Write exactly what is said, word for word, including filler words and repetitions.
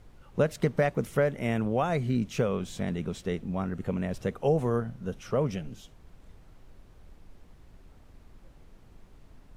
Let's get back with Fred and why he chose San Diego State and wanted to become an Aztec over the Trojans.